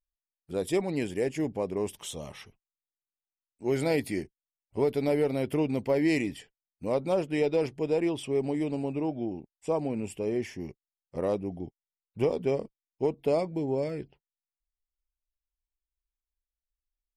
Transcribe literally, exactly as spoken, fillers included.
затем у незрячего подростка Саши. Вы знаете, в это, наверное, трудно поверить, но однажды я даже подарил своему юному другу самую настоящую радугу. Да-да, вот так бывает.